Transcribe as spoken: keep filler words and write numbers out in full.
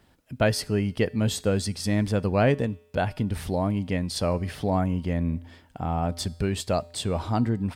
basically get most of those exams out of the way, then back into flying again. So I'll be flying again uh, to boost up to one hundred